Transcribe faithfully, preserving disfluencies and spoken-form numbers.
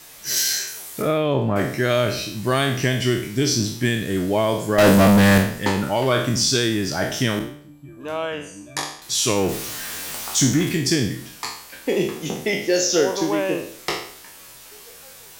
Oh my gosh, Brian Kendrick, this has been a wild ride, my man, and all I can say is I can't. Nice. So, to be continued. Yes, sir. To be continued.